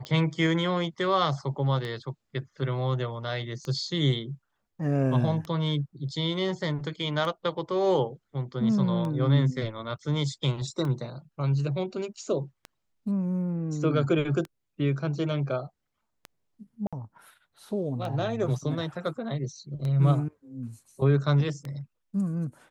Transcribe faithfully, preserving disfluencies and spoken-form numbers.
研究においてはそこまで直結するものでもないですし、えまあ、本当え。にいち、にねん生の時に習ったことを、本当にそうんの4うん年生の夏に試験してみたいな感じで、本当に基礎、うん。基礎うん。学力っていう感じでなんか、まあ、そうまあ難易度もなんですね。そんなに高くないですしね。まあ、うん。そういう感じですね。うんうん。